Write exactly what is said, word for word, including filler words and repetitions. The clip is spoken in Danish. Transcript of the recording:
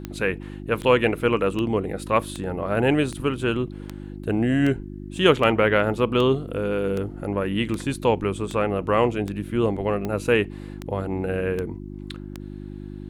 sag. Jeg forstår ikke N F L og deres udmåling af straf, siger han. Og han henviser selvfølgelig til den nye Seahawks linebacker, er han så blevet. Øh, han var i Eagles sidste år, blev så signet af Browns, indtil de fyrede ham på grund af den her sag, hvor han... Øh,